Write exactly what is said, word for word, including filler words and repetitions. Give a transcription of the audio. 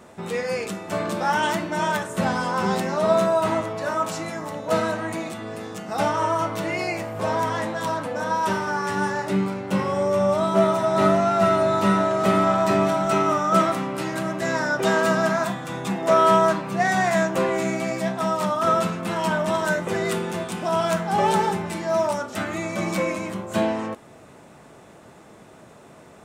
Okay, by my side, oh, don't you worry, I'll be fine on mine. Oh, you never wanted me, oh, I wasn't part of your dreams.